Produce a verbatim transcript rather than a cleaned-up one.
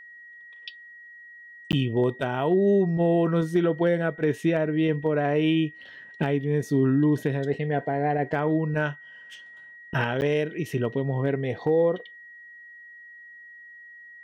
Y bota humo, no sé si lo pueden apreciar bien por ahí. Ahí tiene sus luces, déjenme apagar acá una. A ver, y si lo podemos ver mejor.